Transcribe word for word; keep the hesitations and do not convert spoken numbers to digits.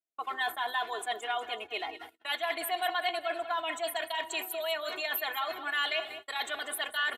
पकडून असा हल्लाबोल संजय राऊत यांनी केलाय। राज्यात डिसेंबरमध्ये निवडणुका म्हणजे सरकारची सोय होती असं राऊत म्हणाले। राज्यामध्ये सरकार